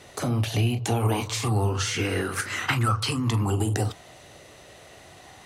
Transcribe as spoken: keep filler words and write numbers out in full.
Complete the ritual, Shiv, and your kingdom will be built.